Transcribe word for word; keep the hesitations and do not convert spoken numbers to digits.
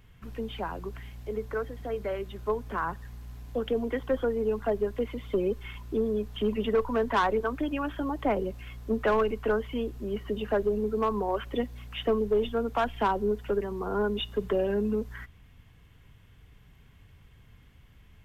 O Santiago, ele trouxe essa ideia de voltar, porque muitas pessoas iriam fazer o T C C e de vídeo documentário e não teriam essa matéria. Então ele trouxe isso de fazermos uma mostra. Estamos desde o ano passado nos programando, estudando.